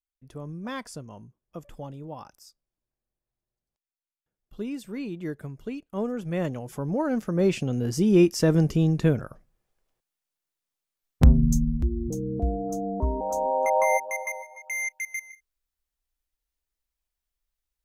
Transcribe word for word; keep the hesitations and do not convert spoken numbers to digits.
to a maximum of twenty watts. Please read your complete owner's manual for more information on the Z eight seventeen tuner.